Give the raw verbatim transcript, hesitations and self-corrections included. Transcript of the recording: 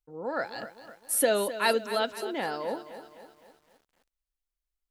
Aurora. So I would love to know